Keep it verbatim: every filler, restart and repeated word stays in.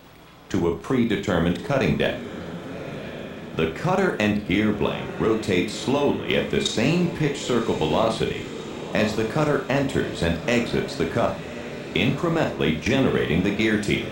to a predetermined cutting depth. The cutter and gear blank rotate slowly at the same pitch circle velocity as the cutter enters and exits the cut, incrementally generating the gear teeth.